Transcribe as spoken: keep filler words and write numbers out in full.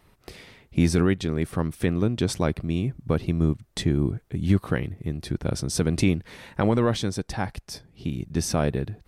He's originally from Finland, just like me, but he moved to Ukraine in two thousand seventeen. And when the Russians attacked, he decided